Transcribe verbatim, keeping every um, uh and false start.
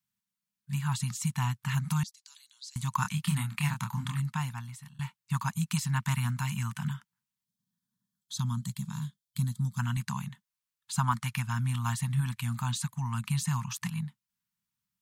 Vihasin sitä, että hän toisti tarinansa joka ikinen kerta, kun tulin päivälliselle, joka ikisenä perjantai-iltana. Saman tekevää, kenet mukanani toin. Saman tekevää, millaisen hylkiön kanssa kulloinkin seurustelin.